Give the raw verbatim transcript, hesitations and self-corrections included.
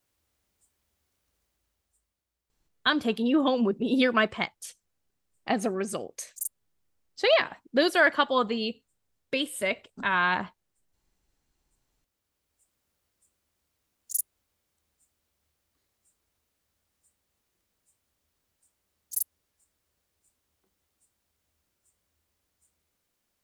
I'm taking you home with me. You're my pet as a result. So yeah, those are a couple of the basic uh,